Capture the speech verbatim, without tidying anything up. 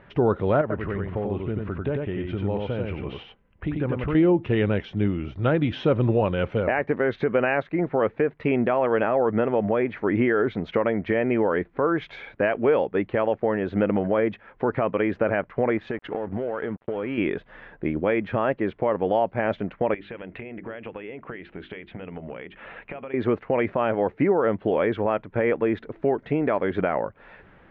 Historical average rainfall has been for decades in Los Angeles. Pete Demetrio, K N X News, ninety-seven point one F M. Activists have been asking for a fifteen dollars an hour minimum wage for years, and starting January first, that will be California's minimum wage for companies that have twenty-six or more employees. The wage hike is part of a law passed in twenty seventeen to gradually increase the state's minimum wage. Companies with twenty-five or fewer employees will have to pay at least fourteen dollars an hour.